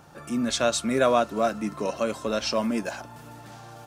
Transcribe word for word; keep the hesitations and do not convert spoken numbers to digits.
این نشست می رود و دیدگاه های خودش را می دهد.